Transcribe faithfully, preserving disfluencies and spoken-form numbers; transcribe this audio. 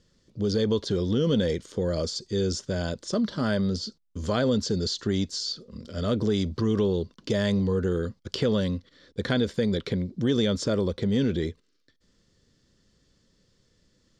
was able to illuminate for us is that sometimes violence in the streets, an ugly, brutal gang murder, a killing, the kind of thing that can really unsettle a community,